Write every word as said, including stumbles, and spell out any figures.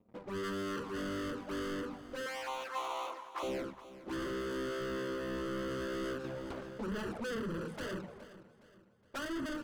Find the